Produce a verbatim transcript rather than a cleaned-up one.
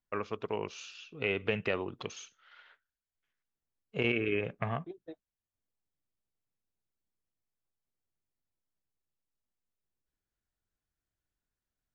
a los otros eh, veinte adultos. Eh, ajá.